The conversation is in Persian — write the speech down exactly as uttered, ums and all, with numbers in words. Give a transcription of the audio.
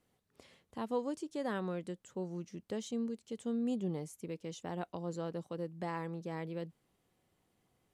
تفاوتی که در مورد تو وجود داشت این بود که تو میدونستی به کشور آزاد خودت برمیگردی و